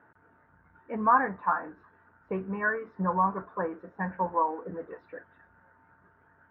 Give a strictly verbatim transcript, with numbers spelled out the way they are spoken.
In modern times, Saint Mary's no longer plays a central role in the district.